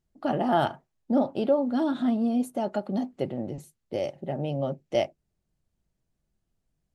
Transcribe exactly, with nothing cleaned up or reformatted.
からの色が反映して赤くなってるんですって、フラミンゴって。